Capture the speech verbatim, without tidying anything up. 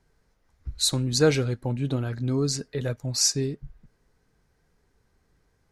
Son usage est répandu dans la gnose et la pensée.